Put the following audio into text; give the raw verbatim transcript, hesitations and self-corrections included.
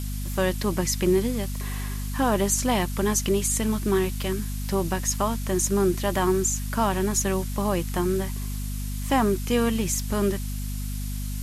För tobaksspinneriet hördes släpornas gnissel mot marken, tobaksfatens muntra dans, kararnas rop och hojtande, femtio lispund